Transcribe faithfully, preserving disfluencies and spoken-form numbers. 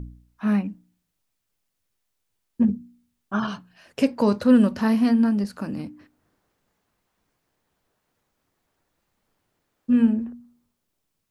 はい。うん。あ、結構取るの大変なんですかね。うん。